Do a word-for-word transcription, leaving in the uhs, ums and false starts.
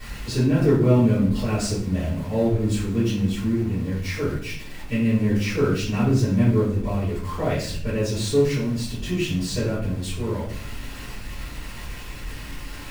is another well-known class of men, all whose religion is rooted in their church, and in their church not as a member of the body of Christ, but as a social institution set up in this world.